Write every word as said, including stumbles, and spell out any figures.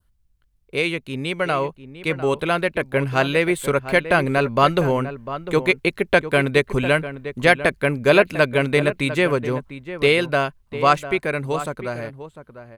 ਇਹ ਯਕੀਨੀ ਬਣਾਓ ਕਿ ਬੋਤਲਾਂ ਦੇ ਢੱਕਣ ਹਾਲੇ ਵੀ ਸੁਰੱਖਿਅਤ ਢੰਗ ਨਾਲ ਬੰਦ ਹੋਣ, ਕਿਉਂਕਿ ਇੱਕ ਢੱਕਣ ਦੇ ਖੁੱਲਣ ਜਾਂ ਢੱਕਣ ਗਲਤ ਲੱਗਣ ਦੇ ਨਤੀਜੇ ਵਜੋਂ ਤੇਲ ਦਾ ਵਾਸ਼ਪੀਕਰਨ ਹੋ ਸਕਦਾ ਹੈ।